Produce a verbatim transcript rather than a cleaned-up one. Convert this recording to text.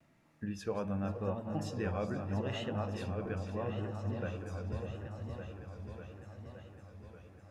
lui sera d'un apport considérable et enrichira son répertoire de divague.